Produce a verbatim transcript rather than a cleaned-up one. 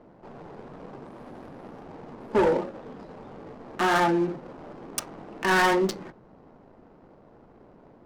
Four. Um, and